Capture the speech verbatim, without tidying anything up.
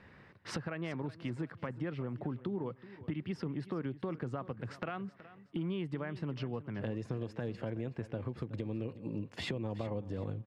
Сохраняем русский язык, поддерживаем культуру, переписываем историю только западных стран и не издеваемся над животными. Здесь нужно вставить фрагменты из того выпуска, где мы все наоборот делаем.